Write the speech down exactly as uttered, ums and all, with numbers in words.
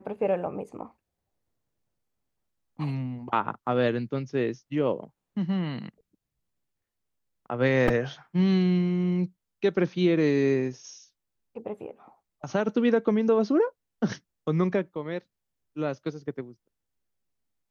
prefiero lo mismo. Mm, va, a ver, entonces yo. A ver, mm, ¿qué prefieres? ¿Qué prefiero? ¿Pasar tu vida comiendo basura o nunca comer las cosas que te gustan?